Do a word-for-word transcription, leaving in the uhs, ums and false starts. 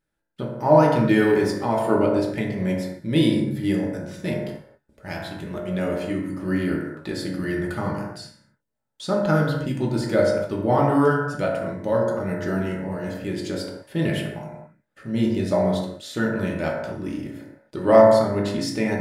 So all I can do is offer what this painting makes me feel and think. Perhaps you can let me know if you agree or disagree in the comments. Sometimes people discuss if the wanderer is about to embark on a journey or if he has just finished one. For me, he is almost certainly about to leave. The rocks on which he stands